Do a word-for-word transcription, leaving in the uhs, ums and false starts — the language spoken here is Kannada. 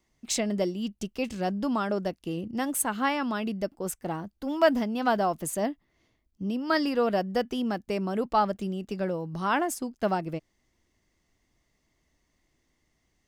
ಕ್ಷಣದಲ್ಲಿ ಟಿಕೆಟ್ ರದ್ದು ಮಾಡೋದಕ್ಕೆ ನಂಗ್ ಸಹಾಯ ಮಾಡಿದ್ದಕ್ಕೋಸ್ಕರ ತುಂಬಾ ಧನ್ಯವಾದ ಆಫೀಸರ್. ನಿಮ್ಮಲ್ಲಿರೋ ರದ್ದತಿ ಮತ್ತೆ ಮರುಪಾವತಿ ನೀತಿಗಳು ಭಾಳ ಸೂಕ್ತವಾಗಿವೆ.